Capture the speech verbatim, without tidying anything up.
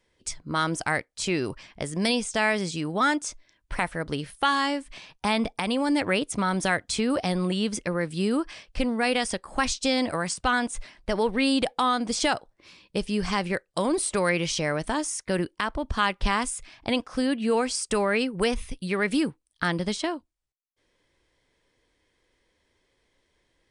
Mom's Art two. As many stars as you want, preferably five. And anyone that rates Mom's Art two and leaves a review can write us a question or response that we'll read on the show. If you have your own story to share with us, go to Apple Podcasts and include your story with your review onto the show.